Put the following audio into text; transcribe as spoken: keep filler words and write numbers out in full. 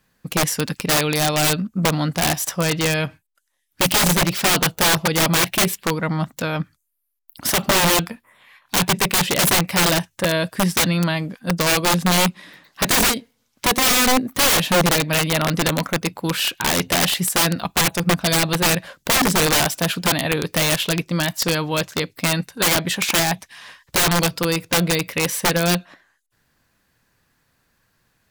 készült a Király Júliával, bemondta ezt, hogy neki ez az egyik feladata, hogy a már kész programot szakmailag átítték, és ezen kellett küzdeni, meg dolgozni. Hát ez egy, tehát ilyen, teljesen direktben egy ilyen antidemokratikus állítás, hiszen a pártoknak legalább azért pont az előválasztás után erőteljes legitimációja volt egyébként, legalábbis a saját támogatóik, tagjaik részéről.